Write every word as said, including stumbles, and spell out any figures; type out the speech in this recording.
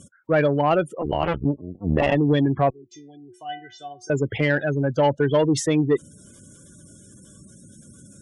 right? A lot of a lot of men, women probably too, when you find yourselves as a parent, as an adult, there's all these things that